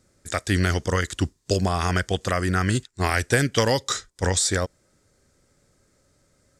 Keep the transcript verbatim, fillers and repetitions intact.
charitatívneho projektu Pomáhame potravinami. No a aj tento rok prosia